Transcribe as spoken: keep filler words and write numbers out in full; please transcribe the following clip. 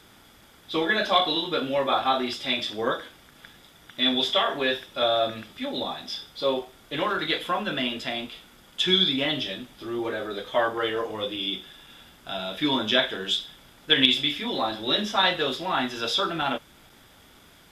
So we're going to talk a little bit more about how these tanks work, and we'll start with um, fuel lines. So in order to get from the main tank to the engine through whatever the carburetor or the uh, fuel injectors, there needs to be fuel lines. Well, inside those lines is a certain amount of